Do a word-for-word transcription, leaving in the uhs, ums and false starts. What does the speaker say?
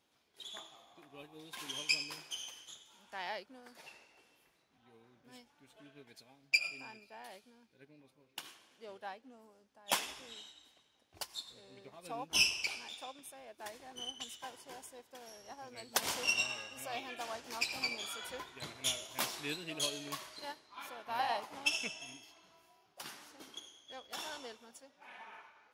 Du har ikke været ude at spille holdkamp nu? Der er ikke noget. Jo, du, du spiller på veteran. Nej, men der er ikke noget. Er der ikke nogen, der spurgte? Jo, der er ikke noget. Der er ikke... Øh, men du har Torben, nej, Torben sagde, at der ikke er noget. Han skrev til os efter, jeg havde meldt mig til. Så sagde han, at der var ikke nok, der havde meldt sig til. Ja, han har, han har slettet hele holdet nu. Ja, så der er ikke noget. Så, jo, jeg havde meldt mig til.